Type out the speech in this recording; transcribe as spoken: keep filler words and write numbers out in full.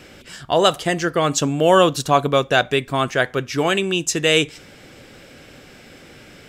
I'll have Kendrick on tomorrow to talk about that big contract, but joining me today